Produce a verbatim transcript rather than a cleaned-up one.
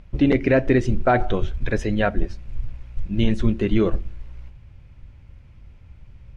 No tiene cráteres impactos reseñables, ni en su interior.